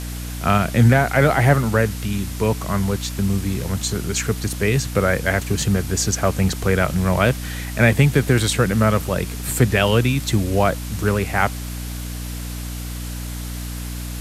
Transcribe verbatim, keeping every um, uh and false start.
Uh, and that I, I haven't read the book on which the movie, on which the, the script is based, but I, I have to assume that this is how things played out in real life. And I think that there's a certain amount of like fidelity to what really happened.